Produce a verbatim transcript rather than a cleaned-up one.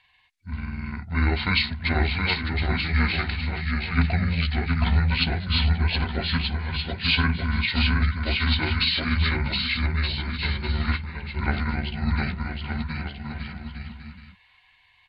veya fast food tarzı tarzı yakınımızda, yakınımızda mesela paket, söyledik paket servis, paket servis işlemeyiz. Biraz biraz da öyle, biraz da öyle, biraz da öyle.